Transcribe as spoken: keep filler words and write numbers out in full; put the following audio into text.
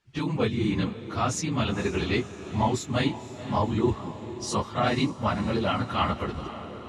ഏറ്റവും വലിയ ഇനം ഖാസി മലനിരകളിലെ മൗസ്മൈ, മൗലൂഹ്, സൊഹ്റാരിൻ വനങ്ങളിലാണ് കാണപ്പെടുന്നത്.